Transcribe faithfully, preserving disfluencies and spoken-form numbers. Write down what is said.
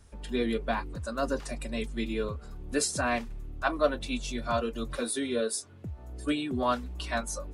Today we are back with another Tech and Ape video. This time I'm gonna teach you how to do Kazuya's three one cancel.